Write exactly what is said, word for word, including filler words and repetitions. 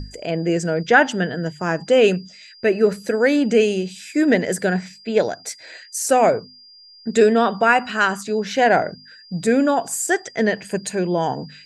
and there's no judgment in the five D, but your three D human is going to feel it. So do not bypass your shadow. Do not sit in it for too long.